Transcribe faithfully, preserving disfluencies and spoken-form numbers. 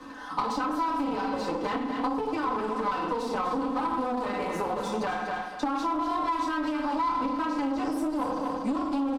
Akşam saatleri yaklaşırken hafif yağmur ihtimali taşıyan bulutlar Doğu Karadeniz'e ulaşacak. Çarşambadan Perşembe'ye hava birkaç derece ısınıyor. Yurt